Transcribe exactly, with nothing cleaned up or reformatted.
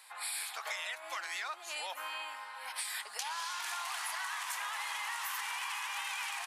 ¿Esto qué es, por Dios? Oh.